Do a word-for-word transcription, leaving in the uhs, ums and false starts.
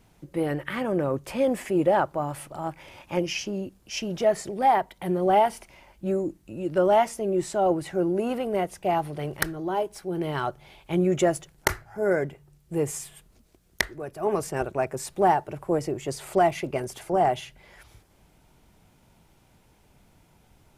been, I don't know, ten feet up off, uh, and she she just leapt, and the last you, you the last thing you saw was her leaving that scaffolding, and the lights went out, and you just heard this, what almost sounded like a splat, but of course it was just flesh against flesh.